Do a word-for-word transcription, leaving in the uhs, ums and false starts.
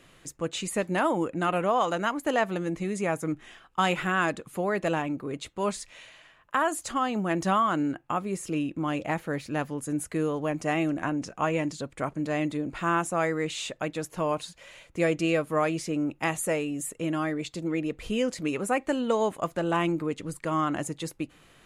But she said, no, not at all. And that was the level of enthusiasm I had for the language. But as time went on, obviously my effort levels in school went down and I ended up dropping down doing pass Irish. I just thought the idea of writing essays in Irish didn't really appeal to me. It was like the love of the language was gone as it just became